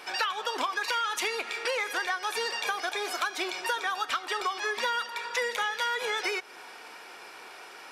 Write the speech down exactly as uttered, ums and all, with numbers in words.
赵总统的杀气，灭子两个心，造得彼此寒气，怎料我唐九龙日。